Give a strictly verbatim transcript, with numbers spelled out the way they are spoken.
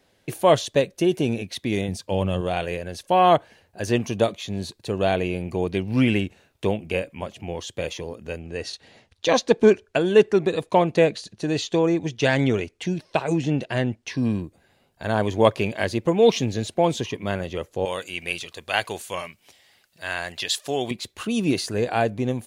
first spectating experience on a rally, and as far as introductions to rallying go, they really don't get much more special than this. Just to put a little bit of context to this story, it was January two thousand two, and I was working as a promotions and sponsorship manager for a major tobacco firm. And just four weeks previously, I'd been